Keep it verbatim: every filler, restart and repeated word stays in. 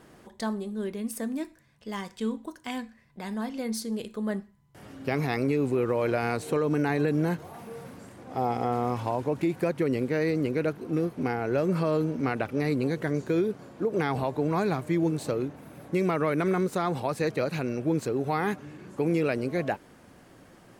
Một trong những người đến sớm nhất là chú Quốc An đã nói lên suy nghĩ của mình. Chẳng hạn như vừa rồi là Solomon Island á, à, họ có ký kết cho những cái những cái đất nước mà lớn hơn, mà đặt ngay những cái căn cứ. Lúc nào họ cũng nói là phi quân sự, nhưng mà rồi năm năm sau họ sẽ trở thành quân sự hóa, cũng như là những cái đặc